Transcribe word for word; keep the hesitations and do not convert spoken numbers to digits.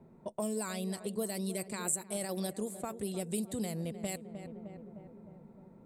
Online e guadagni da casa. Era una truffa per gli ventunenne per